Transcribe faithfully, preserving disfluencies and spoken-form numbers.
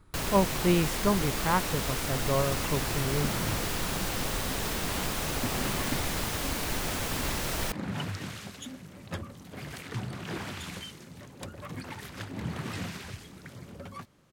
Oh please, don't be practical, said Dora coaxingly.